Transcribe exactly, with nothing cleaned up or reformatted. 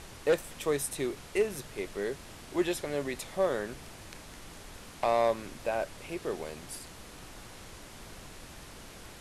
if choice two is paper, we're just going to return um, that paper wins.